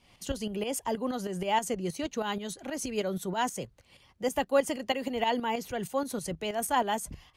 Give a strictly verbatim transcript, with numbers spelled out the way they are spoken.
maestros de inglés, algunos desde hace dieciocho años, recibieron su base. Destacó el secretario general, maestro Alfonso Cepeda Salas,